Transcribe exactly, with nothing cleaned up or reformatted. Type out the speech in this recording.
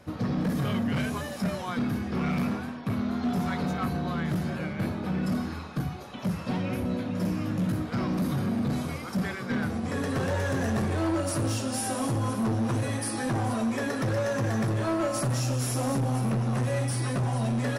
So good. One. Yeah. I can stop flying. Yeah. No. Let's get in there. You're a special someone who makes me wanna get red. You're a special someone who makes me wanna get